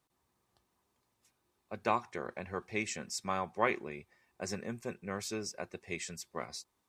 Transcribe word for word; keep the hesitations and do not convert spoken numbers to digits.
A doctor and her patient smile brightly as an infant nurses at the patient's breast.